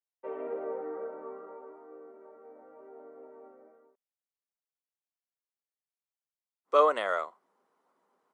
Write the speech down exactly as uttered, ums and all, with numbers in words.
Bow and arrow.